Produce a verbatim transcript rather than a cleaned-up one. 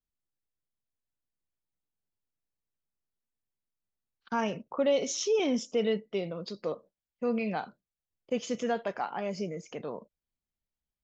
はい。これ、支援してるっていうのをちょっと表現が適切だったか怪しいですけど、